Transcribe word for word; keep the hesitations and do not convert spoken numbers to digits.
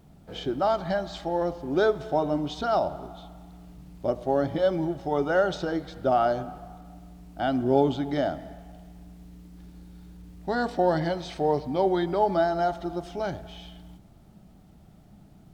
should not henceforth live for themselves, but for him who for their sakes died and rose again. Wherefore henceforth know we no man after the flesh.